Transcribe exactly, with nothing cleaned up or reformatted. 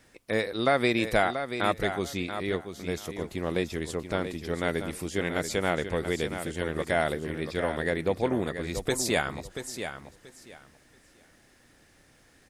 Eh, la verità, eh, la verità apre così, apre io così, adesso io continuo a leggere soltanto i giornali di diffusione nazionale, poi quelli di diffusione locale, ve li leggerò magari dopo l'una, così speziamo.